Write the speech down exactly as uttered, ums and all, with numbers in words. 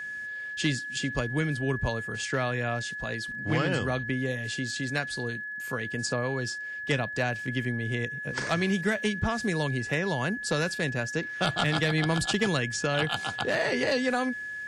She's she played women's water polo for Australia. She plays women's wow. rugby. Yeah, she's she's an absolute freak. And so I always get up Dad for giving me hair. I mean, he gra- he passed me along his hairline, so that's fantastic, and gave me Mum's chicken legs. So yeah, yeah, you know.